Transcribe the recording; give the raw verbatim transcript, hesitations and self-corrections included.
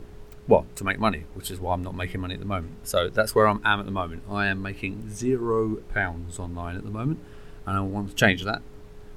well, to make money, which is why I'm not making money at the moment. So that's where I am at the moment. I am making zero pounds online at the moment, and I want to change that.